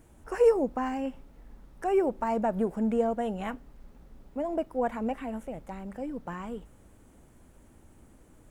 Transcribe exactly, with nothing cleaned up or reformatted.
ก็อยู่ไปก็อยู่ไปแบบอยู่คนเดียวไปอย่างเงี้ยไม่ต้องไปกลัวทำให้ใครเขาเสียใจมันก็อยู่ไป